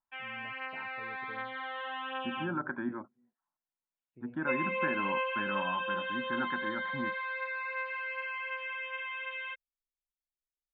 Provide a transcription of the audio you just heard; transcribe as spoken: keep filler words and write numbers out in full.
una estafa, yo creo. Sí, sí, es lo que te digo. Sí Sí. quiero ir, pero, pero, pero sí, sí es lo que te digo que